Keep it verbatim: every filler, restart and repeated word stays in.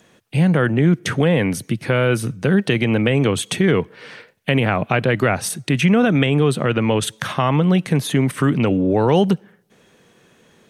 and our new twins because they're digging the mangoes too. Anyhow, I digress. Did you know that mangoes are the most commonly consumed fruit in the world?